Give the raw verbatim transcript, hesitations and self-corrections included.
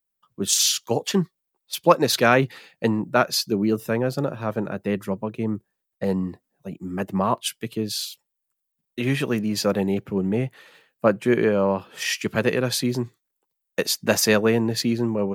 was scorching, splitting the sky. And that's the weird thing, isn't it? Having a dead rubber game in like mid-March, because usually these are in April and May. But due to our stupidity this season, it's this early in the season where